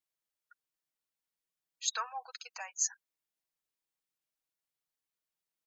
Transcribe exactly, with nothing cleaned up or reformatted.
Что могут китайцы?